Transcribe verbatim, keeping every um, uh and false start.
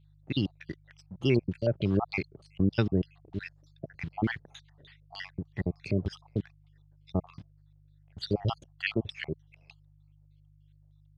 B. Doing fucking right and doesn't with academics and campus. So that's